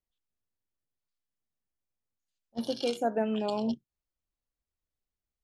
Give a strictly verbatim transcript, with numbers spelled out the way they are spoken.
Não fiquei sabendo, não.